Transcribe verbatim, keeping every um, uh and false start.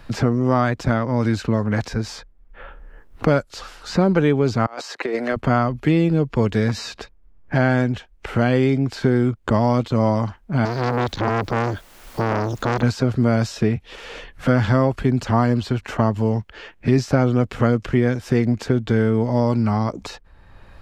to write out all these long letters. But somebody was asking about being a Buddhist and praying to God or Amitabha or Goddess of Mercy for help in times of trouble. Is that an appropriate thing to do or not?